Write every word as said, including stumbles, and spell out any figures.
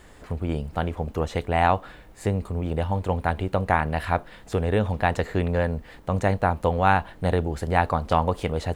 คุณผู้หญิงตอนนี้ผมตรวจเช็คแล้วซึ่งคุณผู้หญิงได้ห้องตรงตามที่ต้องการนะครับส่วนในเรื่องของการจะคืนเงินต้องแจ้งตามตรงว่าในระบุสัญญาก่อนจองก็เขียนไว้ชัด